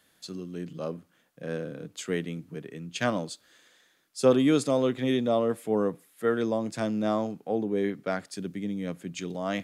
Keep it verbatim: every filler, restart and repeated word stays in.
absolutely love uh, trading within channels. So the U S dollar, Canadian dollar for a fairly long time now, all the way back to the beginning of July,